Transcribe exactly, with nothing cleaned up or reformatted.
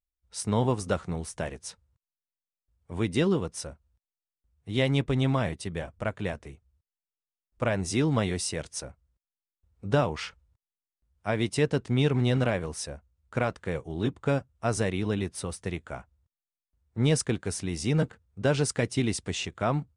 Снова вздохнул старец. Выделываться? Я не понимаю тебя, проклятый. Пронзил мое сердце. Да уж. А ведь этот мир мне нравился. Краткая улыбка озарила лицо старика. Несколько слезинок даже скатились по щекам,